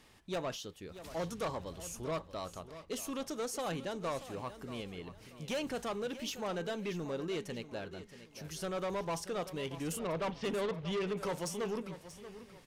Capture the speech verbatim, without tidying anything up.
yavaşlatıyor. Adı da havalı, surat dağıtan. E suratı da sahiden dağıtıyor, hakkını yemeyelim. Gank atanları pişman eden bir numaralı yeteneklerden. Çünkü sen adama baskın atmaya gidiyorsun, adam seni alıp diğerinin kafasına vurup